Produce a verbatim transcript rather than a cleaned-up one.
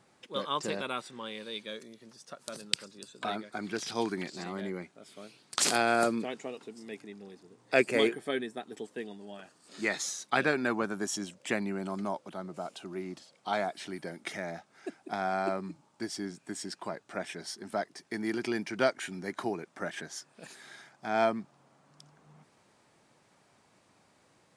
Well, but, I'll take uh, that out of my ear. There you go. You can just tuck that in the front of your foot. There I'm, you go. I'm just holding it now, anyway. That's fine. Um, try, try not to make any noise with it. Okay. The microphone is that little thing on the wire. Yes. I don't know whether this is genuine or not, what I'm about to read. I actually don't care. Um, this is this is quite precious. In fact, in the little introduction, they call it precious. Um,